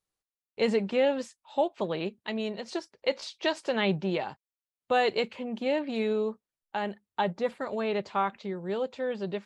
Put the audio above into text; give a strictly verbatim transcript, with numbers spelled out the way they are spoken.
is it gives, hopefully, I mean, it's just it's just an idea, but it can give you an a different way to talk to your realtors, a different